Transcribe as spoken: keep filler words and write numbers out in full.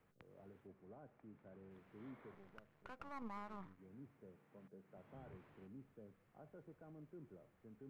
ale populației care se uită deja spre guioniste, contestatarii, extremiste. Asta se cam întâmplă. Se întâmplă